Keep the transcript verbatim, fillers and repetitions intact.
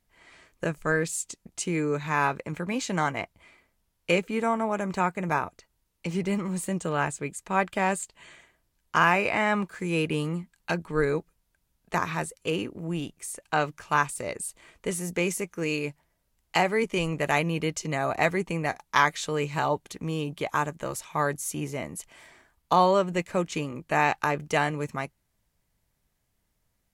the first to have information on it. If you don't know what I'm talking about, if you didn't listen to last week's podcast, I am creating a group that has eight weeks of classes. This is basically everything that I needed to know, everything that actually helped me get out of those hard seasons. All of the coaching that I've done with my